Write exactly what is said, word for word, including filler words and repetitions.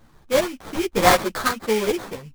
They treat it as a consolation.